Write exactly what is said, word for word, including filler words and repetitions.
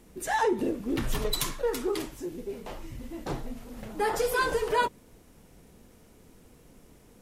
Ți-ai drăguțule, drăguțule. Dar ce s-a întâmplat?